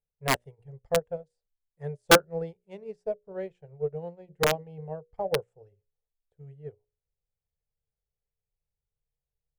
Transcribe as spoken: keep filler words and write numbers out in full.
Nothing can part us, and certainly any separation would only draw me more powerfully to you.